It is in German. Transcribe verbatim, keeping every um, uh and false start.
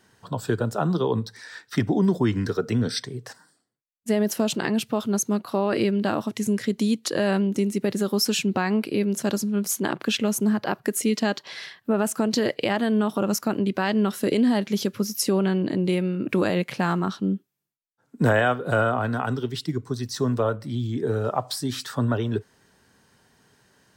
auch noch für ganz andere und viel beunruhigendere Dinge steht. Sie haben jetzt vorher schon angesprochen, dass Macron eben da auch auf diesen Kredit, ähm, den sie bei dieser russischen Bank eben zweitausendfünfzehn abgeschlossen hat, abgezielt hat. Aber was konnte er denn noch oder was konnten die beiden noch für inhaltliche Positionen in dem Duell klar machen? Naja, äh, eine andere wichtige Position war die äh, Absicht von Marine Le